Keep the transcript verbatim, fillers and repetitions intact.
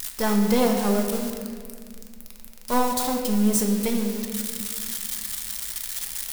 Down there, however, all talking is in vain.